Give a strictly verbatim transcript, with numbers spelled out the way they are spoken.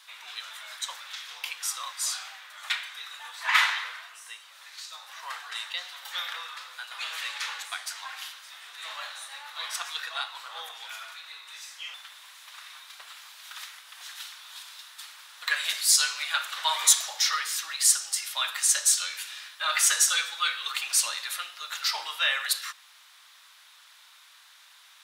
brought him from the top. Kick starts. Reopen the primary again, and the whole thing comes back to life. Let's have a look at that on another one. Okay, here, so we have the Barboss Quattro three seventy-five cassette stove. Now, a cassette stove, although looking slightly different, the controller there is